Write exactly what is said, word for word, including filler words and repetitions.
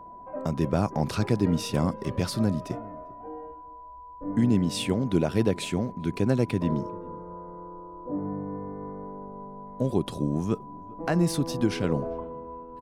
Un débat entre académiciens et personnalités. Une émission de la rédaction de Canal Académie. On retrouve Anne Soty de Chalon.